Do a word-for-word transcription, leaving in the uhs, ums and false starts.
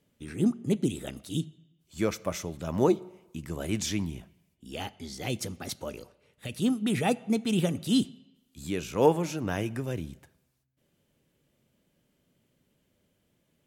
Бежим на перегонки. Еж пошел домой и говорит жене: я с зайцем поспорил. Хотим бежать на перегонки. Ежова жена и говорит: